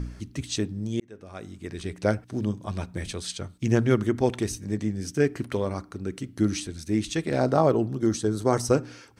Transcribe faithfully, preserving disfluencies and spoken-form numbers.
gittikçe niye de daha iyi gelecekler, bunu anlatmaya çalışacağım. İnanıyorum ki podcast'i dinlediğinizde kriptolar hakkındaki görüşleriniz değişecek. Eğer daha var olumlu görüşleriniz varsa